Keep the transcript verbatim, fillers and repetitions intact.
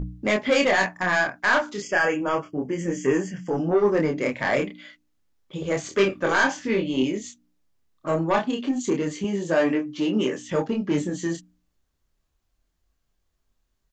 Now, Peter, uh, after starting multiple businesses for more than a decade, he has spent the last few years on what he considers his zone of genius, helping businesses